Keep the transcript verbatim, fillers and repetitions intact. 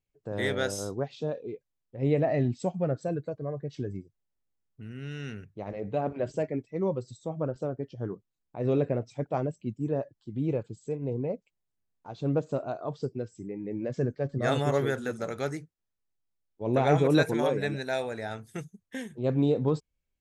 ليه آه، بس؟ وحشه. هي لا، الصحبه نفسها اللي طلعت معاها ما كانتش لذيذه. امم. يعني الدهب نفسها كانت حلوه، بس الصحبه نفسها ما كانتش حلوه. عايز اقول لك انا اتصاحبت على ناس كتيره كبيره في السن هناك، عشان بس أ- ابسط نفسي، لان الناس اللي طلعت معاها يا ما نهار كانتش ابيض لذيذه خالص. للدرجه دي؟ والله طب يا عايز عم اقول لك طلعت والله معاهم ليه من يعني. الاول يا عم؟ يا ابني بص،